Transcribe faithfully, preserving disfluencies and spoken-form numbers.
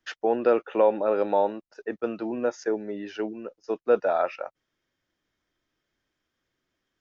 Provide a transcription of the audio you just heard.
Spunda il clom al remond e banduna siu mischun sut la dascha.